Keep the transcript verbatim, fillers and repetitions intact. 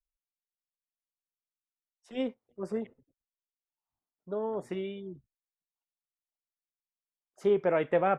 Sí, pues sí. No, sí. Sí, pero ahí te va,